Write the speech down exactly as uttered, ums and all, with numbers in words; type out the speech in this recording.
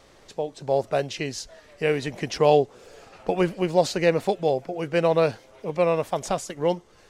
Spoke to both benches. You know, he's in control. But we've we've lost the game of football. But we've been on a we've been on a fantastic run.